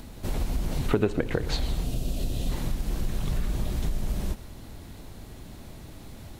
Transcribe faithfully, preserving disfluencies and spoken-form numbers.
for this matrix.